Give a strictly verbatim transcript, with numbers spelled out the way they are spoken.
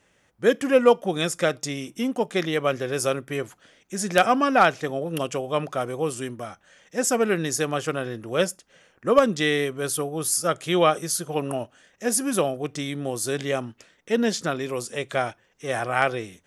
Bethule lokhu ngesikhathi inkokheli yebandla leZANU P F isidla amalahle ngokungcwatshwa kukaMgabe koZwimba esabelweni seMashonaland West loba nje besokusakhiwa isihonqo esibizwa ngokuthi iMausoleum eNational Heroes Acre eHarare.